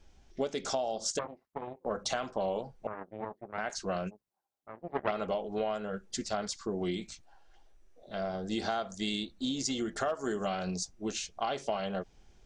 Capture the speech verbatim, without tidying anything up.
what they call steady state or tempo or V O P max run. We run about one or two times per week. Uh, you have the easy recovery runs, which I find are